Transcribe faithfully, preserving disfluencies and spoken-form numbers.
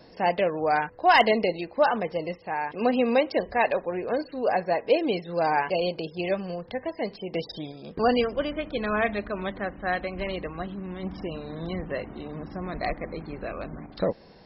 sadarwa ko a dandali ko a majalisa muhimmancin kada ƙuri'unsu a zaɓe mai zuwa ga yadda hiranmu ta kasance da shi. Wani yunkuri kake na wayar da kan matasa dangane da muhimmancin yin zaɓe musamman da aka ɗage zaɓen nan?